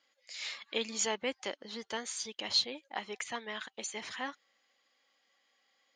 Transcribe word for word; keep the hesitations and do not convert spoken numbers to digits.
Élisabeth vit ainsi cachée avec sa mère et ses frères.